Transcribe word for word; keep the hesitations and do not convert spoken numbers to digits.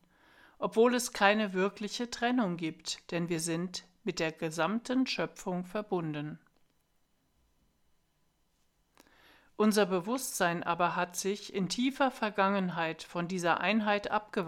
obwohl es keine wirkliche Trennung gibt, denn wir sind mit der gesamten Schöpfung verbunden. Unser Bewusstsein aber hat sich in tiefer Vergangenheit von dieser Einheit abgewandt